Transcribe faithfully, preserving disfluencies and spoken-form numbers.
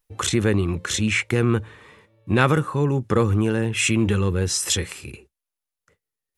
křiveným křížkem na vrcholu prohnilé šindelové střechy.